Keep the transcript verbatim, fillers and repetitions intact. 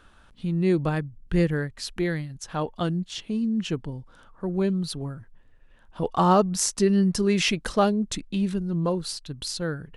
He knew by bitter experience how unchangeable her whims were, how obstinately she clung to even the most absurd.